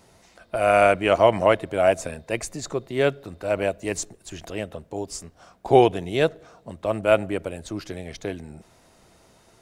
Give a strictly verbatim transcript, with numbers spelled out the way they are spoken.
Wir haben heute bereits einen Text diskutiert und der wird jetzt zwischen Trient und Bozen koordiniert und dann werden wir bei den zuständigen Stellen